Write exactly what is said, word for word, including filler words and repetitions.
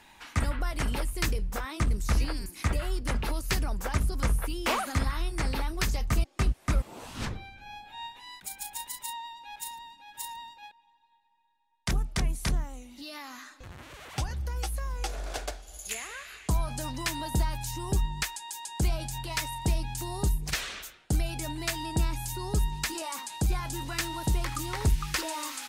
Nobody listen, they buying them streams. They even posted on blogs overseas. Online, the language I can't speak. What they say? Yeah. What they say? Yeah. All the rumors are true. Fake ass, fake fools. Made a million ass suits. Yeah. Yeah, I be running with fake news. Yeah.